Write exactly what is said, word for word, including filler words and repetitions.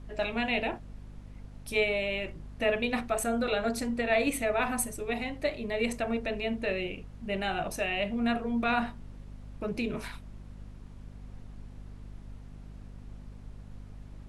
de tal manera que terminas pasando la noche entera ahí, se baja, se sube gente y nadie está muy pendiente de, de nada. O sea, es una rumba continua.